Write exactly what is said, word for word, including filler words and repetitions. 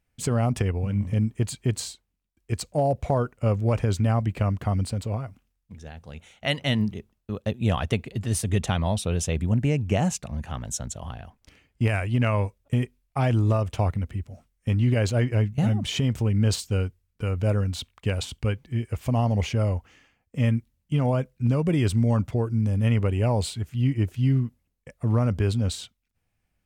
It's the round table, and, mm-hmm. and it's it's it's all part of what has now become Common Sense Ohio. Exactly. And, and you know, I think this is a good time also to say, if you want to be a guest on Common Sense Ohio. Yeah, you know, it, I love talking to people. And you guys, I, I yeah. I'm shamefully missed the, the veterans guests, but a phenomenal show. And you know what? Nobody is more important than anybody else. If you if you run a business